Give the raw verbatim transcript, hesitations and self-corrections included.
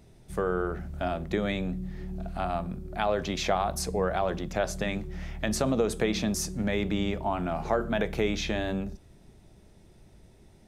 for uh, doing um, allergy shots or allergy testing. And some of those patients may be on a heart medication.